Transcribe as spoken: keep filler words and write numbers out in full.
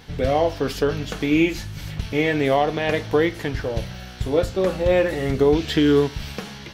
bell for certain speeds, and the automatic brake control. So let's go ahead and go to